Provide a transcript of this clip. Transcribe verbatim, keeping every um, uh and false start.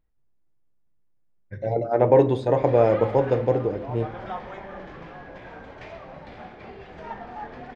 انا انا برضو الصراحه ب- بفضل برضو اتنين.